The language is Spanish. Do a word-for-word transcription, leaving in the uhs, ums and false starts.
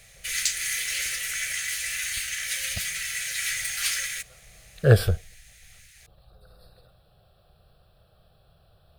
Ese.